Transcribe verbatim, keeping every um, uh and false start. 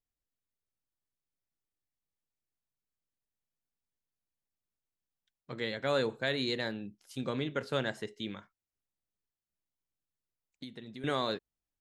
Ok, acabo de buscar y eran cinco mil personas, se estima. Y treinta y uno